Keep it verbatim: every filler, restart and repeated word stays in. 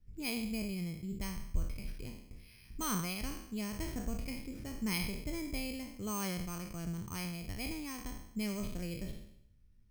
ja mitä podcastia. Mä oon Veera ja tässä podcastissa mä esittelen teille laajan valikoiman aiheita Venäjältä, Neuvostoliitosta